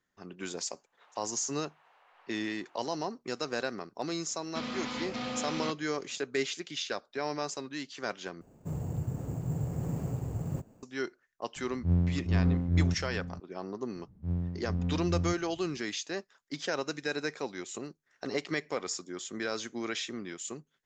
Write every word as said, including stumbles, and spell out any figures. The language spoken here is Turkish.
Hani düz hesap. Fazlasını e, alamam ya da veremem. Ama insanlar diyor ki sen bana diyor işte beşlik iş yap diyor ama ben sana diyor iki vereceğim. Diyor atıyorum bir yani bir uçağı yapar diyor, anladın mı? Yani bu durumda böyle olunca işte iki arada bir derede kalıyorsun. Hani ekmek parası diyorsun, birazcık uğraşayım diyorsun.